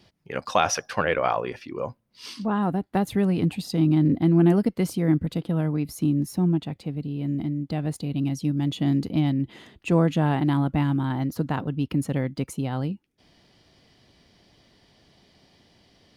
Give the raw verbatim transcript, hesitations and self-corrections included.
you know, classic Tornado Alley, if you will. Wow, that that's really interesting. And and when I look at this year in particular, we've seen so much activity and, and devastating, as you mentioned, in Georgia and Alabama. And so that would be considered Dixie Alley.